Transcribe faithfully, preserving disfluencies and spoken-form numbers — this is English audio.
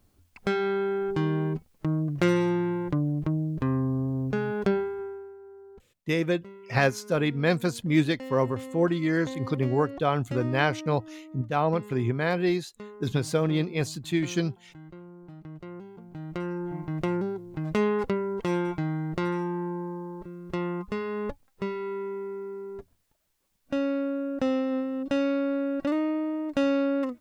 David has studied Memphis music for over forty years, including work done for the National Endowment for the Humanities, the Smithsonian Institution.